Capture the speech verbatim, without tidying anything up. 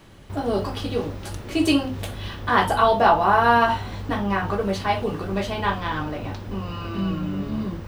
เออก็คิดอยู่ที่จริงอาจจะเอาแบบว่านางงามก็ดูไม่ใช่หุ่นก็ดูไม่ใช่นางงามอะไรเงี้ยอืม